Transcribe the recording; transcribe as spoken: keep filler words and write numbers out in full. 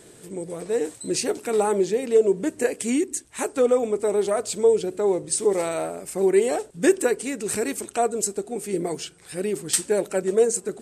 الموضوع هذا مش يبقى العام الجاي، لأنه بالتأكيد حتى لو ما تراجعتش موجة توا بصورة فورية، بالتأكيد الخريف القادم ستكون فيه موجة، الخريف والشتاء القادمين ستكون